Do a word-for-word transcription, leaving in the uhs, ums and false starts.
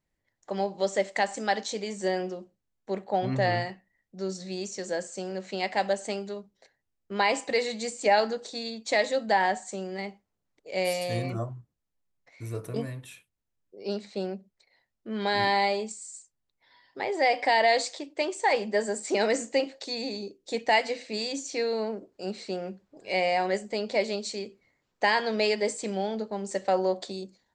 Como você ficar se martirizando por conta Uhum. dos vícios, assim, no fim acaba sendo mais prejudicial do que te ajudar, assim, né? Sim, É, não. en- Exatamente. enfim, E, mas. Mas é, cara, acho que tem saídas, assim, ao mesmo tempo que, que tá difícil, enfim, é, ao mesmo tempo que a gente tá no meio desse mundo, como você falou, que